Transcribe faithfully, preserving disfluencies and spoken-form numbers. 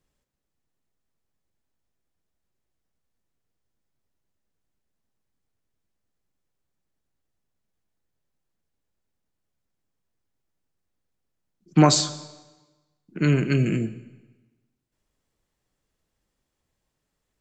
في مصر. امم